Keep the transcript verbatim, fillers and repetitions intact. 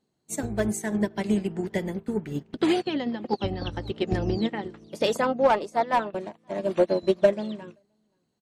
Isang bansang napalilibutan ng tubig. Tuwing kailan lang po kayo nakakatikim ng mineral? Sa isang buwan, isa lang. Wala talagang tubig balon lang.